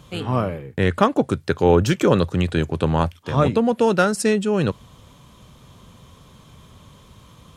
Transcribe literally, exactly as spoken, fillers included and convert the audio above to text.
はいえー、韓国ってこう儒教の国ということもあって、もともと男性上位の